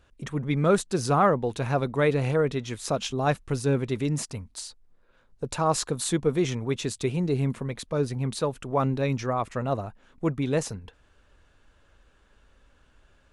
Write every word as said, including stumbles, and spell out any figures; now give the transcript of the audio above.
It would be most desirable to have a greater heritage of such life-preservative instincts. The task of supervision, which is to hinder him from exposing himself to one danger after another, would be lessened.